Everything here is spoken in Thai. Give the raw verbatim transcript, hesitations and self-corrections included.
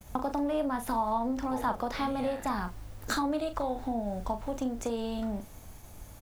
เราก็ต้องรีบมาซ้อมโทรศัพท์ก็แทบไม่ได้จับเขาไม่ได้โกหกเขาพูดจริงๆ